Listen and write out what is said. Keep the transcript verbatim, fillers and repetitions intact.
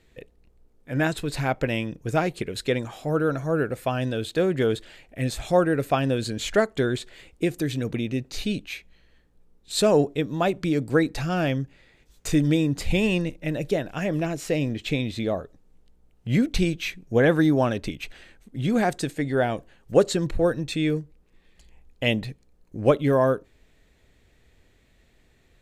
And that's what's happening with Aikido. It's getting harder and harder to find those dojos, and it's harder to find those instructors if there's nobody to teach. So it might be a great time to maintain, and again, I am not saying to change the art. You teach whatever you want to teach. You have to figure out what's important to you and what your art